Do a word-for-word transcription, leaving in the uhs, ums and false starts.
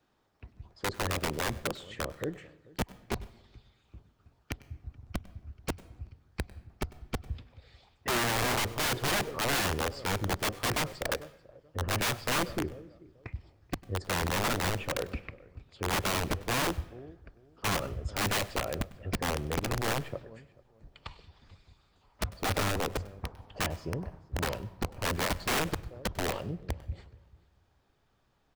So it's going to have a one plus charge. And it's right on this, so I can get hydroxide. And hydroxide is here. And it's going to have one charge. So we're going to pull on, it's hydroxide, and it's going to have negative one charge. So we're going to have potassium, one, hydroxide, one.